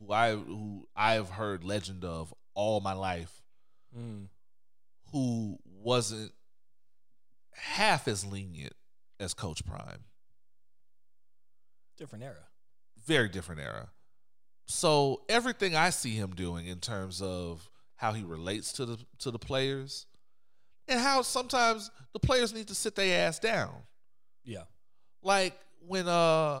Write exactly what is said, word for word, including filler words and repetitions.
who I who I've heard legend of all my life, mm. who wasn't half as lenient as Coach Prime. Different era. Very different era. So everything I see him doing in terms of how he relates to the to the players and how sometimes the players need to sit their ass down. Yeah. Like when uh